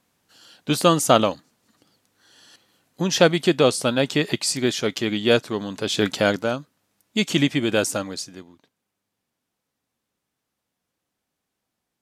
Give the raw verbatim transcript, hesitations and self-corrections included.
دوستان سلام. اون شبی که داستانک اکسیر شاکریت رو منتشر کردم یه کلیپی به دستم رسیده بود.